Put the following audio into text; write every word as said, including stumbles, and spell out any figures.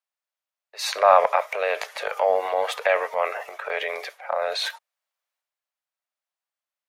This love appealed to almost everyone, including the palace